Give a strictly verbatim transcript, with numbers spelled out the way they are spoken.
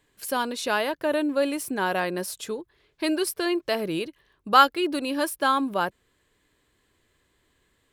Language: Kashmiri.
افسانہٕ شایع کرن وٲلِس ناراینس چھُ ہندوستٲنی تحریر باقی دنیاہَس تام واتناونہٕ خٲطرٕ